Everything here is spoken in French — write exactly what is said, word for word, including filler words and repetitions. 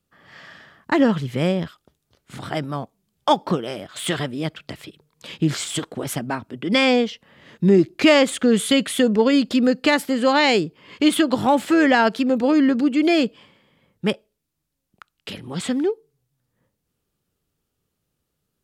Alors l'hiver, vraiment en colère, se réveilla tout à fait. Il secoua sa barbe de neige. « Mais qu'est-ce que c'est que ce bruit qui me casse les oreilles? Et ce grand feu-là qui me brûle le bout du nez? Mais quel mois sommes-nous »